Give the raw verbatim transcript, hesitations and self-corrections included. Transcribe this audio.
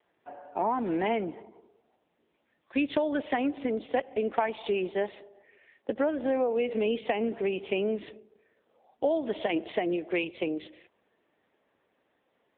Amen. Greet all the saints in, in Christ Jesus. The brothers who are with me send greetings. All the saints send you greetings.